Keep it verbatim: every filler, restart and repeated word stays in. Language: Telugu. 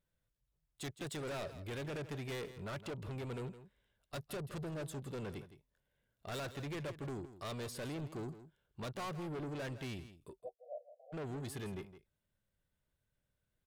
చిట్ట చివర గిరగిర తిరిగే నాట్య భంగిమను అత్యద్భుతంగా చూపుతున్నది. అలా తిరిగేటప్పుడు ఆమె సలీంకు మతాబీ వెలుగులాంటి నవ్వు విసిరింది.